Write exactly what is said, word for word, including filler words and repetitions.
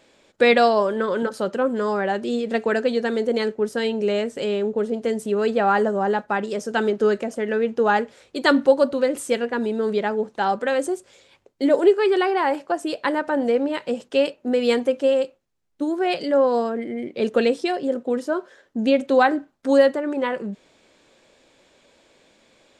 Pero no, nosotros no, ¿verdad? Y recuerdo que yo también tenía el curso de inglés, eh, un curso intensivo y llevaba los dos a la par y eso también tuve que hacerlo virtual y tampoco tuve el cierre que a mí me hubiera gustado. Pero a veces lo único que yo le agradezco así a la pandemia es que mediante que tuve lo, el colegio y el curso virtual pude terminar